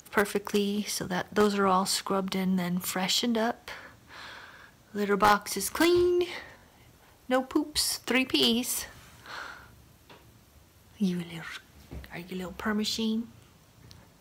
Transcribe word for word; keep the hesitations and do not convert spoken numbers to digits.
perfectly so that those are all scrubbed and then freshened up. Litter box is clean. No poops. Three P's. You little, are you a little per machine?